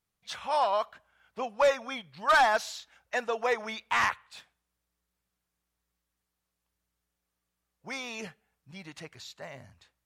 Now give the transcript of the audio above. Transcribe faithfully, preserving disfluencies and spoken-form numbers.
talk, the way we dress, and the way we act. We need to take a stand